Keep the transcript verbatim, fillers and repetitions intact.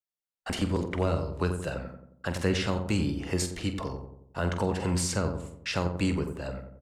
And he will dwell with them, and they shall be his people, and God himself shall be with them,